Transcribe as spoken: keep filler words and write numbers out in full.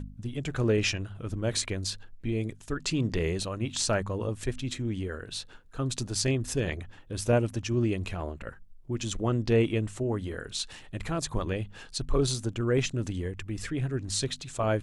the intercalation of the Mexicans being thirteen days on each cycle of fifty-two years comes to the same thing as that of the Julian calendar, which is one day in four years, and consequently supposes the duration of the year to be three hundred sixty-five